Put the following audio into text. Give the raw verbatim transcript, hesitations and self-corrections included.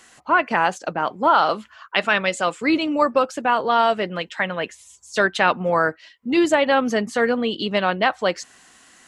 podcast about love, I find myself reading more books about love and like trying to like search out more news items, and certainly even on Netflix,